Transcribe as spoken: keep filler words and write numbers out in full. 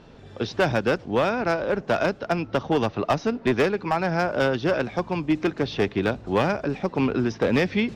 اجتهدت وارتأت أن تخوض في الأصل، لذلك معناها جاء الحكم بتلك الشاكلة، والحكم الاستئنافي